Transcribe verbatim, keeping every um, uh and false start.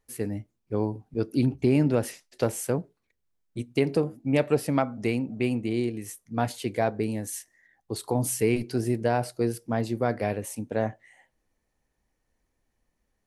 né? Eu, eu entendo a situação e tento me aproximar bem, bem deles, mastigar bem as, os conceitos e dar as coisas mais devagar, assim, para